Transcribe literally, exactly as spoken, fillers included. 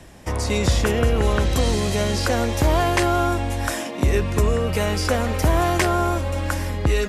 其实我不敢想太多，也不敢想太多，也